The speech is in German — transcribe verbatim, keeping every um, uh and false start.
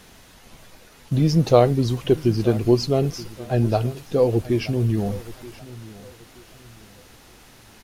In diesen Tagen besucht der Präsident Russlands ein Land der Europäischen Union.